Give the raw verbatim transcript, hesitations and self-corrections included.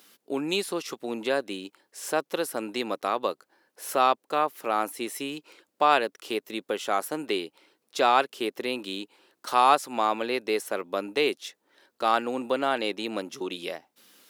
उन्नी सौ छपुंजा दी सत्र संधि मताबक साबका फ्रांसीसी भारत खेतरी प्रशासन दे चार खेतरें गी खास मामलें दे सरबंधै च कनून बनाने दी मंजूरी ऐ।